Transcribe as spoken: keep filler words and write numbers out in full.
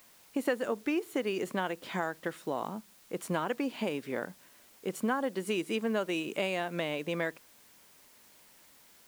He says obesity is not a character flaw. It's not a behavior. It's not a disease, even though the A M A, the American